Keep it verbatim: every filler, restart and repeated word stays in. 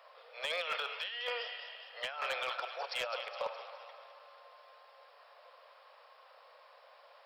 നിങ്ങളുടെ ദീൻ ഞാൻ നിങ്ങൾക്ക് പൂർത്തിയാക്കി തന്നു.